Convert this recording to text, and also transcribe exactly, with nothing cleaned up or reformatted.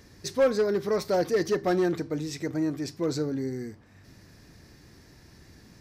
Использовали просто эти оппоненты, политические оппоненты использовали